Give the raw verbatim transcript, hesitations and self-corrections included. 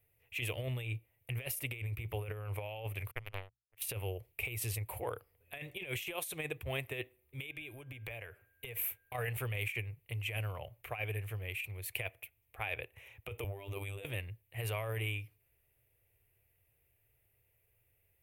She's only investigating people that are involved in criminal or civil cases in court. And, you know, she also made the point that maybe it would be better if our information in general, private information, was kept private. But the world that we live in has already